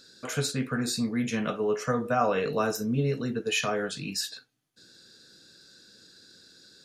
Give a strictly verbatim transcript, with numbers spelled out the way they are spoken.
The electricity-producing region of the Latrobe Valley lies immediately to the shire's east.